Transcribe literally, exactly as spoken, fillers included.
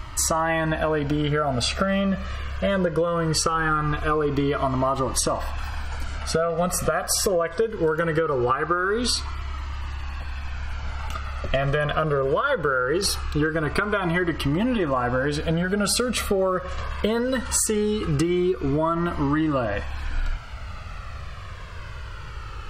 cyan L E D here on the screen and the glowing cyan L E D on the module itself. So once that's selected, we're going to go to Libraries, and then under Libraries, you're going to come down here to Community Libraries, and you're going to search for N C D one Relay.